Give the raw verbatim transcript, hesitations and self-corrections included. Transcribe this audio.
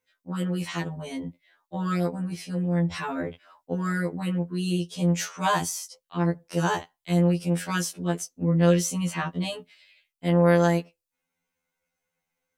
when we've had a win, or when we feel more empowered, or when we can trust our gut and we can trust what we're noticing is happening. And we're like,